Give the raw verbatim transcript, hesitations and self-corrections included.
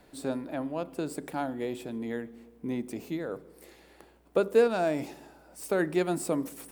And, and what does the congregation need, need to hear? But then I started giving some